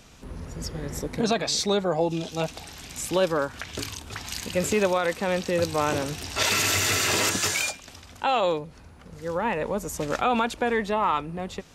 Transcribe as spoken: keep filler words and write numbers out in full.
This is what it's looking There's like, like a sliver holding it left. Sliver. You can see the water coming through the bottom. Oh, you're right, it was a sliver. Oh, much better job. No chip.